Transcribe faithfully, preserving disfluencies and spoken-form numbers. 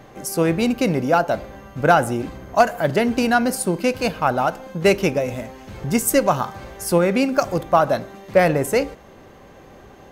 soybean के निर्यातक Brazil और अर्जेंटीना में सूखे के हालात देखे गए हैं, जिससे वहां सोयाबीन का उत्पादन पहले से